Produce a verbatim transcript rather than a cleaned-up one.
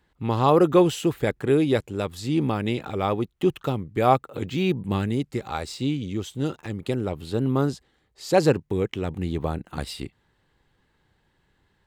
محاورٕ گوٚو سُہ فقرٕ یَتھ لفظی معنے علاوٕ تیُتھ کانٛہہ بیٛاکھ عجیٖب معنے تہِ آسہِ یُس نہٕ اَمہِ کٮ۪ن لفظن منٛز سٮ۪زر پٲٹھۍ لبنہٕ یِوان آسہِ۔